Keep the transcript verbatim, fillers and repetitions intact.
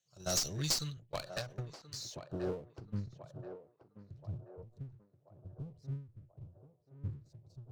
And that's the reason why Apple is super.